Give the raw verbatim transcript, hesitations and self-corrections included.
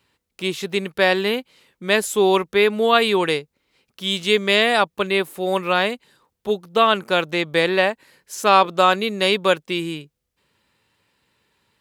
किश दिन पैह्‌लें में सौ रपेऽ मोहाई ओड़े की जे में अपने फोन राहें भुगतान करदे बेल्लै सावधानी नेईं बरती ही।